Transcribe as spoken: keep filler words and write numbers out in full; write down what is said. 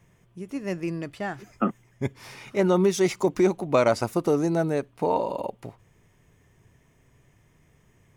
Γιατί δεν δίνουνε πια? Ε, νομίζω έχει κοπεί ο κουμπαράς. Αυτό το δίνανε... Πω, πω.